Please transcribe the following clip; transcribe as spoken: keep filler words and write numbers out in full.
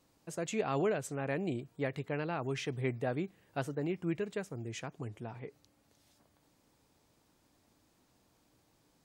प्रवासाची आवड असणाऱ्यांनी या ठिकाणाला अवश्य भेट द्यावी असं त्यांनी ट्विटरच्या संदेशात म्हटलं आहे.